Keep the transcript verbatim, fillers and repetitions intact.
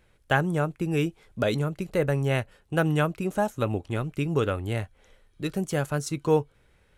tám nhóm tiếng Ý, bảy nhóm tiếng Tây Ban Nha, năm nhóm tiếng Pháp và một nhóm tiếng Bồ Đào Nha. Đức Thánh Cha Francisco